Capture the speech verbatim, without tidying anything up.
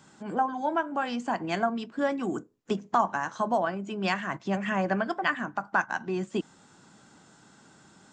เรารู้ว่าบางบริษัทเนี้ยเรามีเพื่อนอยู่ TikTok อะเขาบอกว่าจริงๆมีอาหารเที่ยงไทยแต่มันก็เป็นอาหารปักๆอะเบสิก